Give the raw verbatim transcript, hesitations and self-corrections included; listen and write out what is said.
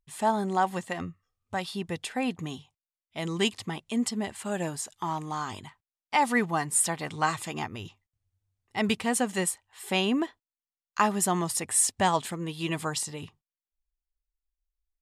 I fell in love with him, but he betrayed me and leaked my intimate photos online. Everyone started laughing at me. And because of this fame, I was almost expelled from the university.